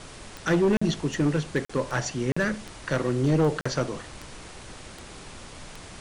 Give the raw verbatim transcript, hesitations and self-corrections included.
Hay una discusión respecto a si era carroñero o cazador.